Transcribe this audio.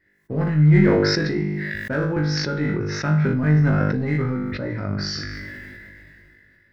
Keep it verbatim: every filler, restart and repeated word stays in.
Born in New York City, Bellwood studied with Sanford Meisner at the Neighborhood Playhouse.